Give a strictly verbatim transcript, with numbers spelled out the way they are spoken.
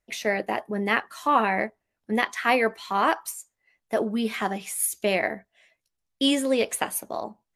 sure that when that car, when that tire pops, that we have a spare, easily accessible.